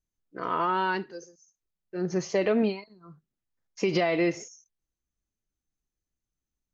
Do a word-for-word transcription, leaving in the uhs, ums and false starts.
No, entonces, entonces cero miedo. Si ya eres,